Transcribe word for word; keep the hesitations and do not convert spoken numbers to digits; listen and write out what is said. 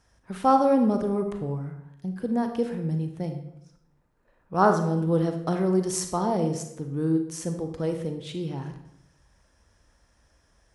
Her father and mother were poor and could not give her many things. Rosamond would have utterly despised the rude, simple plaything she had.